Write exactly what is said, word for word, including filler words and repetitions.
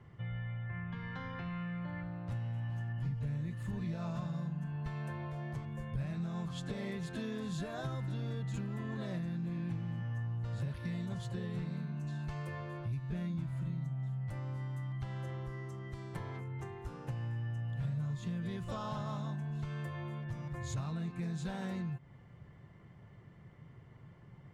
Wie ben ik voor jou? Ben nog steeds dezelfde toen en nu. Zeg jij nog steeds, ik ben je vriend. En als je weer valt, zal ik er zijn.